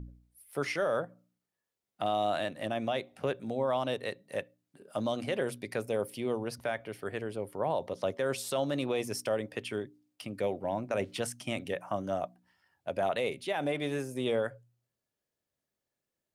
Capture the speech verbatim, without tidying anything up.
for sure. Uh, and, and I might put more on it at, at among hitters because there are fewer risk factors for hitters overall. But like there are so many ways a starting pitcher can go wrong that I just can't get hung up about age. Yeah, maybe this is the year